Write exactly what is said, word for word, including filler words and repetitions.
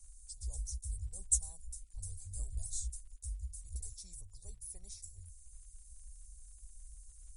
jobs in no time and with no mess. You can achieve a great finish with